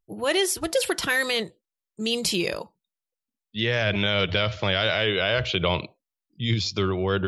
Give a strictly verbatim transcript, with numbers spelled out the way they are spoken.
what is what does retirement mean to you? Yeah, no, definitely. I, I, I actually don't use the word